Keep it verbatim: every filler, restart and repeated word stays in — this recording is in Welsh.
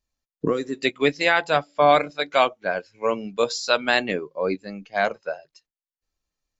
Roedd y digwyddiad ar ffordd y gogledd rhwng bws a menyw oedd yn cerdded.